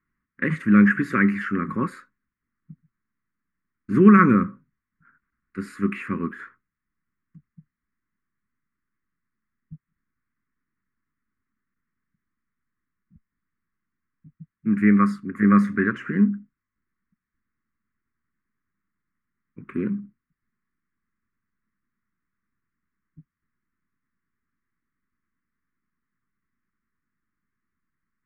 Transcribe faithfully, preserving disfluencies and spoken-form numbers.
Echt? Wie lange spielst du eigentlich schon Lacrosse? So lange? Das ist wirklich verrückt. Mit wem was, mit wem warst du Billard spielen? Okay.